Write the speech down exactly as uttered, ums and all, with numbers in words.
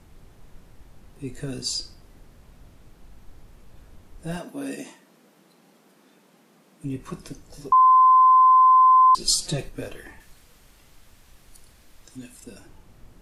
because that way, when you put the it stick better than if the